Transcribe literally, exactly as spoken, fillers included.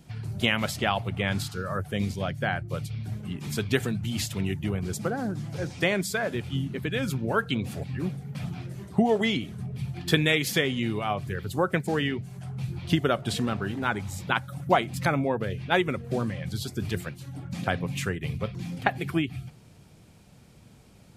gamma scalp against or, or things like that. But it's a different beast when you're doing this. But uh, as Dan said, if you, if it is working for you, who are we to naysay you out there? If it's working for you, keep it up. Just remember, you're not ex- not quite. It's kind of more of a, not even a poor man's. It's just a different type of trading. But technically,